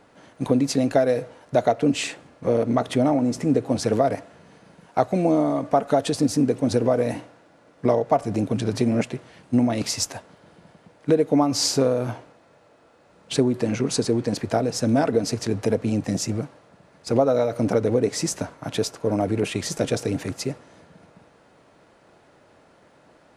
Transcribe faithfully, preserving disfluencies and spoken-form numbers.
în condițiile în care, dacă atunci mă acționa un instinct de conservare, acum parcă acest instinct de conservare la o parte din concetățenii noștri nu mai există. Le recomand să se uite în jur, să se uite în spitale, să meargă în secțiile de terapie intensivă, să vadă dacă într-adevăr există acest coronavirus și există această infecție.